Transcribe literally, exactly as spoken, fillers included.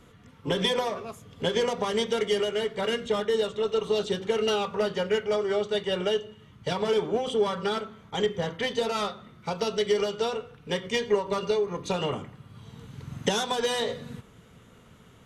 नदीला नदीला पाणी तर गेलं नाही, करंट शॉर्टेज असलं तर सुद्धा शेतकऱ्यांना आपला जनरेटर लावून व्यवस्था केली नाही, ह्यामुळे ऊस वाढणार आणि फॅक्टरी चारा हातात गेलं तर नक्कीच लोकांचं नुकसान होणार। त्यामध्ये